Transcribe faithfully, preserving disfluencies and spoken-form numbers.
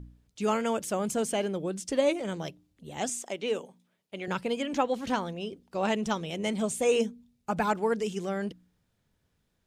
do you want to know what so-and-so said in the woods today? And I'm like, yes, I do. And you're not going to get in trouble for telling me. Go ahead and tell me. And then he'll say a bad word that he learned.